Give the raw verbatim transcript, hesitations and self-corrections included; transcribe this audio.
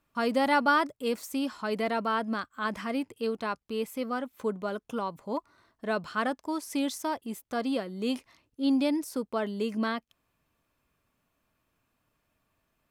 Hyderabad FC हैदराबादमा आधारित एउटा पेसेवर football club हो र भारतको शीर्ष स्तरीय लिग इन्डियन सुपर लिगमा